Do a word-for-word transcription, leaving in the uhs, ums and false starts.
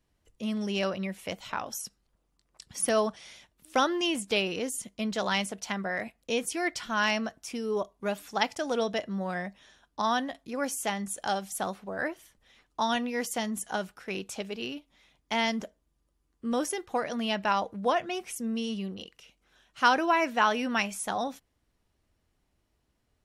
in Leo in your fifth house. So from these days in July and September, it's your time to reflect a little bit more on your sense of self-worth, on your sense of creativity, and most importantly about what makes me unique. How do I value myself